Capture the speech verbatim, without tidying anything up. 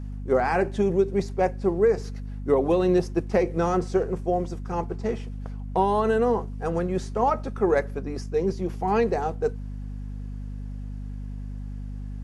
your attitude with respect to risk, your willingness to take non-certain forms of competition, on and on. And when you start to correct for these things, you find out that